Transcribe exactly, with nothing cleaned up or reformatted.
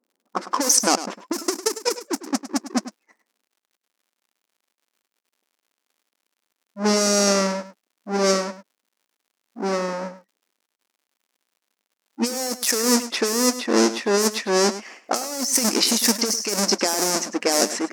Of course not. Yeah, yeah, yeah. Yeah, true, true, true, true, true. I always think she should just get into Guardians of the Galaxy.